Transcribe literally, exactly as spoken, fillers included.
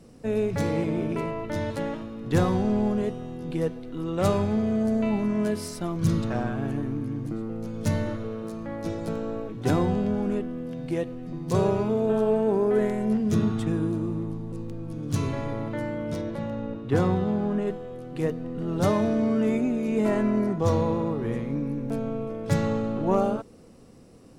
Hey, don't it get lonely sometimes? Don't it get boring too? Don't it get lonely and boring? What?